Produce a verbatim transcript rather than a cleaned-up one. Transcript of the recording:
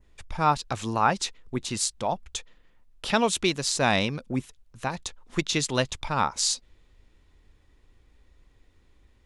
part of light which is stopped cannot be the same with that which is let pass.